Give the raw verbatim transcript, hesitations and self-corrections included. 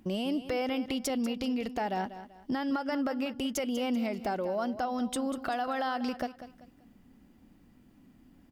ನೇನ್ parent teacher meeting ಇಡ್ತಾರ, ನನ್ ಮಗನ್ ಬಗ್ಗೆ ಟೀಚರ್ ಏನ್ ಹೇಳ್ತಾರೋ ಅಂತ ಒಂಚೂರ್ ಕಳವಳ ಆಗ್ಲಿಕ್ಕ